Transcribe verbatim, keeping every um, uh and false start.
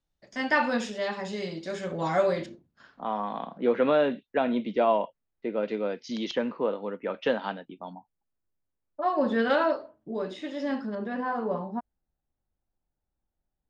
但大部分时间还是以就是玩儿为主。啊，有什么让你比较这个这个记忆深刻的或者比较震撼的地方吗？哦，我觉得我去之前可能对它的文化